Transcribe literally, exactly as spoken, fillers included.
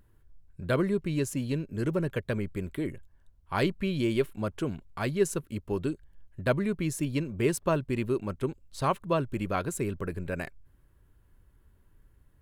டபிள்யூபிஎஸ்சியின் நிறுவன கட்டமைப்பின் கீழ், ஐபிஏஎஃப் மற்றும் ஐஎஸ்எஃப் இப்போது டபிள்யூபிசியின் பேஸ்பால் பிரிவு மற்றும் சாஃப்ட்பால் பிரிவாக செயல்படுகின்றன.